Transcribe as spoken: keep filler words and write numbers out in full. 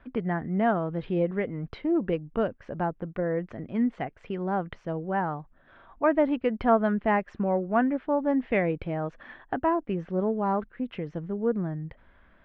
He did not know that he had written two big books about the birds and insects he loved so well, or that he could tell them facts more wonderful than fairy tales about these little wild creatures of the woodland.